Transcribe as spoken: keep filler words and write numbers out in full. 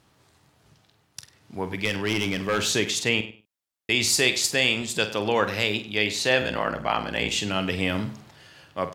We'll begin reading in verse sixteen. These six things doth the Lord hate, yea, seven are an abomination unto him.